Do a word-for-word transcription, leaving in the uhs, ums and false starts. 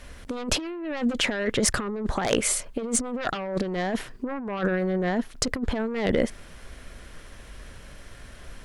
The interior of the church is commonplace. It is neither old enough nor modern enough to compel notice.